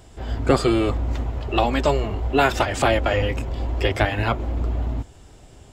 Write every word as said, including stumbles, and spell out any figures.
ก็คือเราไม่ต้องลากสายไฟไปไกลๆนะครับ